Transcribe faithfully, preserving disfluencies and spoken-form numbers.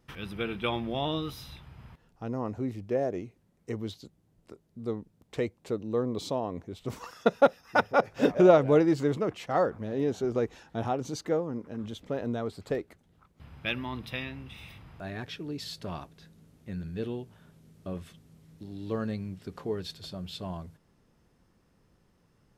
There's a bit of Don Was. I know, on Who's Your Daddy, it was the, the, the take to learn the song. Is to what are these? There's no chart, man. It's like, and how does this go? And, and just play, and that was the take. Ben Montange. I actually stopped in the middle of learning the chords to some song.